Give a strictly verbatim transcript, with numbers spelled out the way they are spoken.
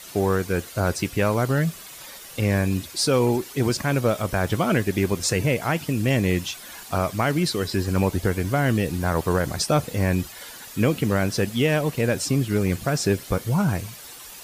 for the uh, T P L library. And so it was kind of a, a badge of honor to be able to say, hey, I can manage uh, my resources in a multi-threaded environment and not overwrite my stuff. And Note came around and said, yeah, okay, that seems really impressive, but why?